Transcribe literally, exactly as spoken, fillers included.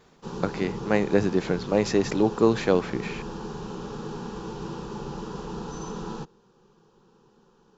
Okay, mine there's a difference. Mine says local shellfish.